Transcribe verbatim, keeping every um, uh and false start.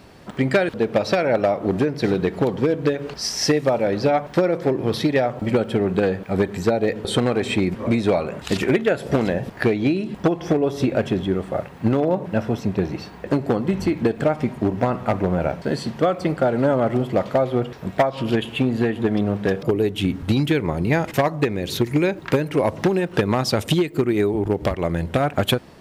prin care deplasarea la urgențele de cod verde se va realiza fără folosirea mijloacelor de avertizare sonore și vizuale. Deci legea spune că ei pot folosi acest girofar. Nouă ne-a fost interzis. În condiții de trafic urban aglomerat. Sunt situații în care noi am ajuns la cazuri în patruzeci cincizeci de minute. Colegii din Germania fac demersurile pentru a pune pe masa fiecărui europarlamentar această